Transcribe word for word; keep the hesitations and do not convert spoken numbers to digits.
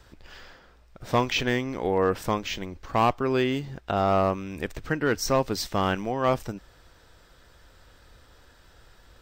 functioning or functioning properly. Um, if the printer itself is fine, more often